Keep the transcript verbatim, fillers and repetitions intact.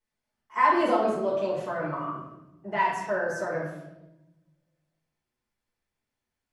Abby is always looking for a mom. That's her sort of